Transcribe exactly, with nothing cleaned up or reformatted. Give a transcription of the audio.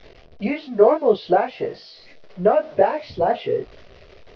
Use normal slashes, not backslashes.